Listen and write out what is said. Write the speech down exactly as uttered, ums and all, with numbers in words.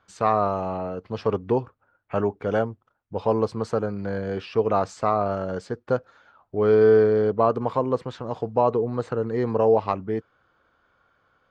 الساعة اتناشر الظهر. حلو الكلام. بخلص مثلا الشغل على الساعة ستة، وبعد ما اخلص مثلا اخد بعض اقوم مثلا ايه مروح على البيت.